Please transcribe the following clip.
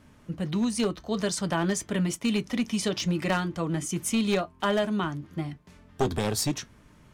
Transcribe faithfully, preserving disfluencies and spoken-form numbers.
Lampeduzi, odkoder so danes premestili tri tisoč migrantov na Sicilijo, alarmantne. Podbersič,